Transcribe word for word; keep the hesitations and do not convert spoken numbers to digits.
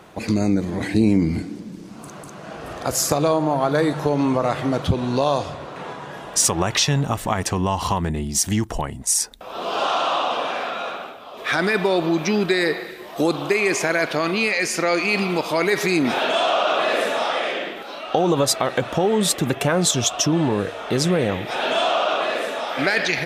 الرحمن الرحیم. السلام علیکم و رحمت الله. Selection of Ayatollah Khamenei's viewpoints. همه با وجود غده سرطانی اسرائیل مخالفیم. All of us are opposed to the cancerous tumor Israel. وجه